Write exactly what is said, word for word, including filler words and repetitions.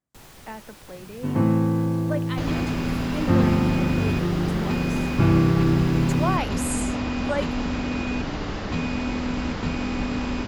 at the play date. Like, I didn't twice. Twice. Like,